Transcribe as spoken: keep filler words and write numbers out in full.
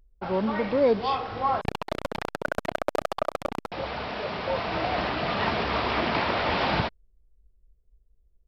Going to the bridge.